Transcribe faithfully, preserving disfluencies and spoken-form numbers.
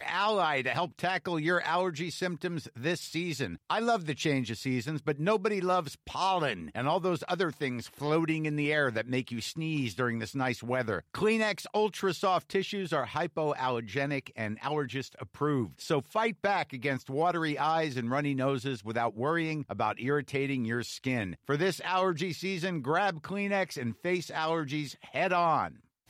ally to help tackle your allergy symptoms this season. I love the change of seasons, but nobody loves pollen and all those other things floating in the air that make you sneeze during this nice weather. Kleenex Ultra Soft Tissues are hypoallergenic and allergist approved. So fight back against watery eyes and runny noses without worrying about irritating your skin. For this allergy season, grab Kleenex and face allergies head on.